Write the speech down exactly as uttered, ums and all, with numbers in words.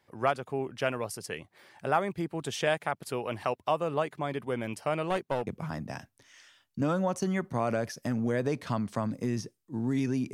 Radical generosity, allowing people to share capital and help other like-minded women turn a light bulb. Behind that. Knowing what's in your products and where they come from is really